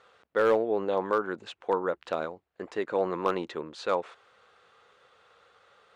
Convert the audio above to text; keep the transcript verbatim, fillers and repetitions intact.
Beryl will now murder this poor reptile and take all the money to himself.